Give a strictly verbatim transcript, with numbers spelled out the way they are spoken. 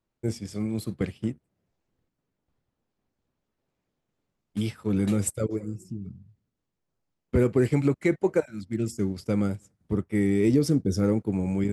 Si son un super hit. Híjole, no está buenísimo. Pero, por ejemplo, ¿qué época de los Beatles te gusta más? Porque ellos empezaron como muy